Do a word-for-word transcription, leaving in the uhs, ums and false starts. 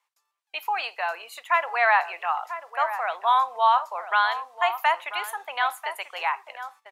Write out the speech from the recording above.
Before you go, you should try to wear out your dog. Go for a long walk or run, play fetch, or do something else physically active.